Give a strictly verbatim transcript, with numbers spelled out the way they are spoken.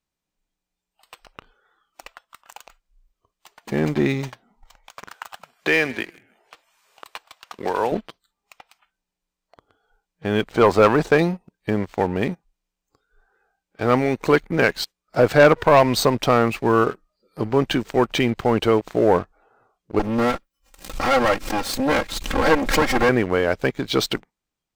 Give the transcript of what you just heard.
Handy dandy world. And it fills everything in for me. And I'm going to click next. I've had a problem sometimes where Ubuntu fourteen point oh four would not highlight this next. Go ahead and click it anyway. I think it's just a